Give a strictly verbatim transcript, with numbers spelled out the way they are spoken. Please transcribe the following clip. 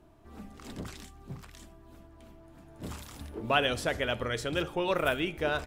Vale, o sea que la progresión del juego radica